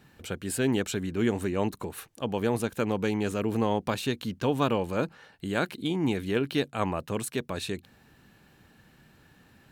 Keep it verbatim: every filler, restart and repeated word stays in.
Przepisy nie przewidują wyjątków. Obowiązek ten obejmie zarówno pasieki towarowe, jak i niewielkie amatorskie pasieki.